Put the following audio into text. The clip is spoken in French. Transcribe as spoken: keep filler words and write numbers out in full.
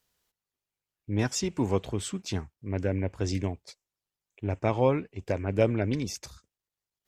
Merci pour votre soutien, madame la présidente. La parole est à Madame la ministre.